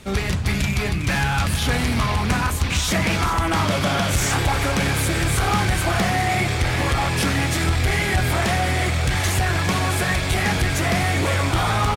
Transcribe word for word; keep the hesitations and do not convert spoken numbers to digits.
It be enough. Shame on us, shame on all of us. Apocalypse is on its way. We're all trained to be afraid. Just animals that can't contain. We're all